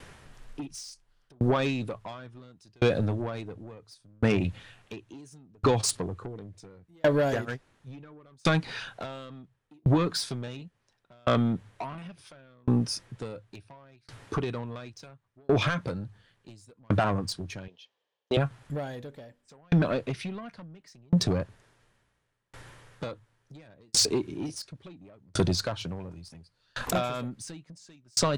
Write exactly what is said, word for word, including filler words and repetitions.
it's the way that I've learned to do it and the way that works for me. It isn't the gospel, according to yeah, right. Gary. You know what I'm saying? Um, it works for me. Um, I have found that if I put it on later, what will happen is that my balance will change. Yeah. Right. Okay. So I'm, if you like, I'm mixing into it. But yeah, it's it, it's completely open for discussion. All of these things. Um, so you can see the side